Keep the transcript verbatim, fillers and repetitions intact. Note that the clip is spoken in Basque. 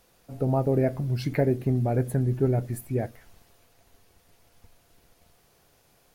Domadoreak musikarekin baretzen dituela piztiak.